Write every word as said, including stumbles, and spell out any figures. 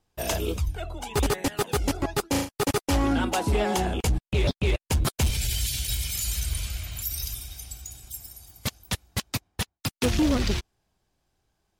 Ambascial. If you want to